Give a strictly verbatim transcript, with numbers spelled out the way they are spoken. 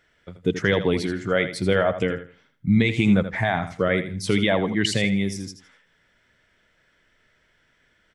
the trailblazers, right? So they're out there making the path, right? And so, yeah, what you're saying is, is